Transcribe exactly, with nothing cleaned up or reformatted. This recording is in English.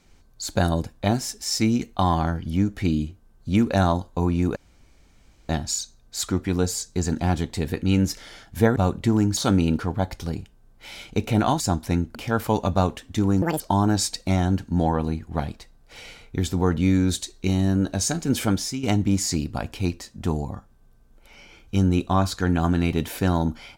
spelled S C R U P U L O U S. Scrupulous is an adjective. It means very about doing something correctly. It can also something careful about doing what is honest and morally right. Here's the word used in a sentence from C N B C by Kate Dorr. In the Oscar-nominated film